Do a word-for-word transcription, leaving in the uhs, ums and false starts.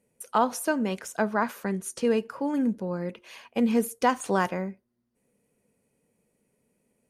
also makes a reference to a cooling board in his death letter.